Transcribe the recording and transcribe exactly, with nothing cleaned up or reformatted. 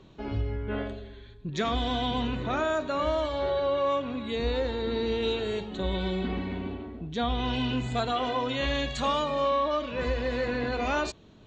جان فدای تو، جان فدای تار رسول